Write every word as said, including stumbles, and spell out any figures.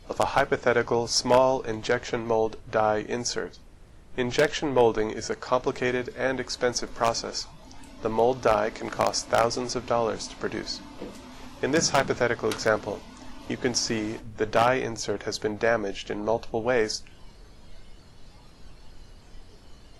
of a hypothetical small injection mold die insert. Injection molding is a complicated and expensive process. The mold die can cost thousands of dollars to produce. In this hypothetical example, you can see the die insert has been damaged in multiple ways.